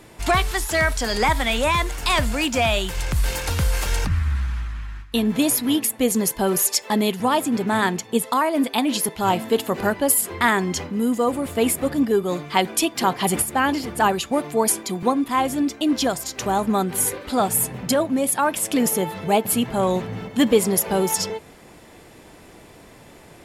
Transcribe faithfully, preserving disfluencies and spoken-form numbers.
Breakfast served till eleven a m every day. In this week's Business Post, amid rising demand, is Ireland's energy supply fit for purpose? And move over Facebook and Google, how TikTok has expanded its Irish workforce to one thousand in just twelve months. Plus, don't miss our exclusive Red Sea poll. The Business Post.